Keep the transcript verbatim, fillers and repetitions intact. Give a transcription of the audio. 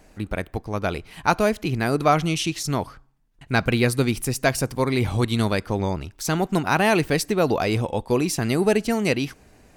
predpokladali. A to aj v tých najodvážnejších snoch. Na príjazdových cestách sa tvorili hodinové kolóny. V samotnom areáli festivalu a jeho okolí sa neuveriteľne rýchlo